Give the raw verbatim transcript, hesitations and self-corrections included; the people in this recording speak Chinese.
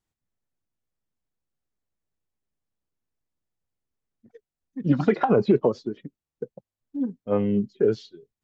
你不是看了剧透视频？嗯，确实。